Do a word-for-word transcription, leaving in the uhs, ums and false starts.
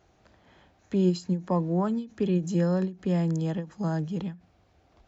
Песню погони переделали пионеры в лагере.